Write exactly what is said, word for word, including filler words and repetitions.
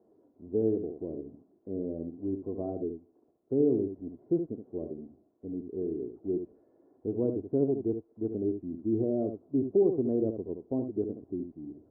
variable flooding, and we provided fairly consistent flooding in these areas, which has led to several diff- different issues. We have, these forests are made up of a bunch of different species.